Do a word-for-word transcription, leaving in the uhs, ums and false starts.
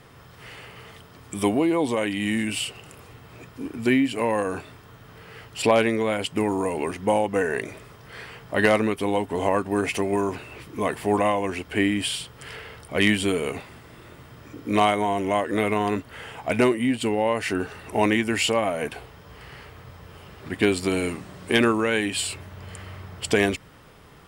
The wheels I use, these are sliding glass door rollers, ball bearing. I got them at the local hardware store, like four dollars a piece. I use a nylon lock nut on them. I don't use a washer on either side because the inner race stands